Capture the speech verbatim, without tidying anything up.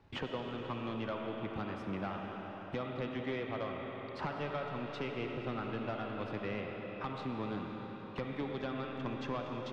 기초도 없는 강론이라고 비판했습니다. 겸 대주교의 발언, 차제가 정치에 개입해서는 안 된다는 것에 대해 함신부는 겸 교구장은 정치와 정치